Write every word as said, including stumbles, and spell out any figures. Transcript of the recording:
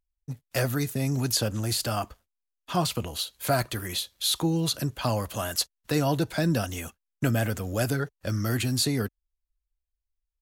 everything would suddenly stop. Hospitals, factories, schools, and power plants, they all depend on you. No matter the weather, emergency, or